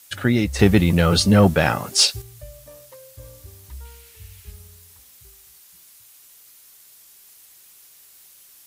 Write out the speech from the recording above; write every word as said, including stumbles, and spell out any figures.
Creativity knows no bounds.